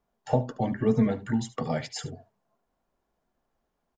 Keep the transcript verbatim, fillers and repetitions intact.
Pop- und Rhythm-and-Blues-Bereich zu.